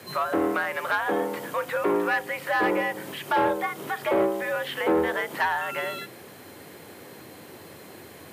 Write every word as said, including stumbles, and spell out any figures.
Folgt meinem Rat und tut, was ich sage. Spart etwas Geld für schlechtere Tage.